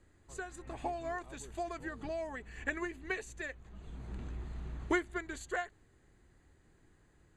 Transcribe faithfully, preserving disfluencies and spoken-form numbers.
It says that the whole earth is full of your glory, and we've missed it. We've been distracted.